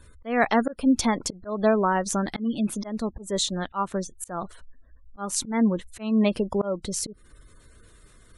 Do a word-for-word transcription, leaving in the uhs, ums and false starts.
They are ever content to build their lives on any incidental position that offers itself, whilst men would fain make a globe to suit